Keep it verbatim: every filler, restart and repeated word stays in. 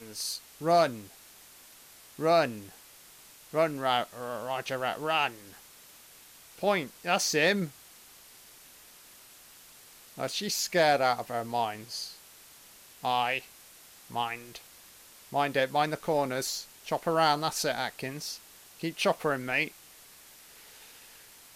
Run. Run. Run, ra Roger Rat, run. Point. That's him. Oh, she's scared out of her minds. Aye. Mind. Mind it. Mind the corners. Chop around. That's it, Atkins. Keep choppering, mate.